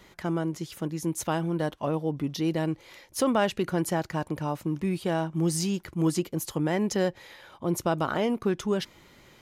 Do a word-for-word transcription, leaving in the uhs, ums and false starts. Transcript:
kann man sich von diesem zweihundert Euro Budget dann zum Beispiel Konzertkarten kaufen, Bücher, Musik, Musikinstrumente und zwar bei allen Kultur